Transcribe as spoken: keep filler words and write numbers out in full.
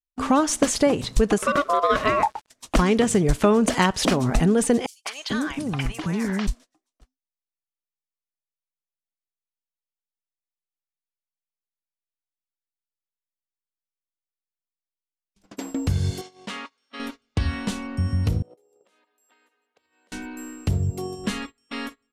Cross the state with the... Find us in your phone's app store and listen anytime, anywhere.